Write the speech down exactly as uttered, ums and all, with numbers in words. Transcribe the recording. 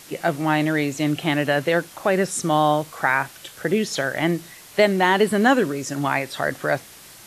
of wineries in Canada, they're quite a small craft producer. And then that is another reason why it's hard for us